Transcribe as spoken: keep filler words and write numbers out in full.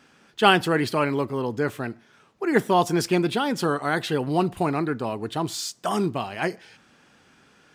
Giants already starting to look a little different. What are your thoughts on this game? The Giants are, are actually a one-point underdog, which I'm stunned by. I